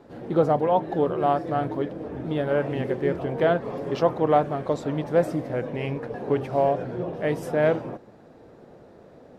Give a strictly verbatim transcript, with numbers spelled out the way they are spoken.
Igazából akkor látnánk, hogy milyen eredményeket értünk el, és akkor látnánk azt, hogy mit veszíthetnénk, hogyha egyszer